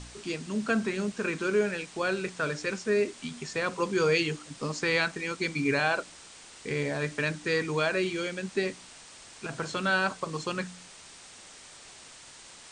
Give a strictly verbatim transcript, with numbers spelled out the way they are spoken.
porque nunca han tenido un territorio en el cual establecerse y que sea propio de ellos. Entonces han tenido que emigrar eh, a diferentes lugares y obviamente las personas cuando son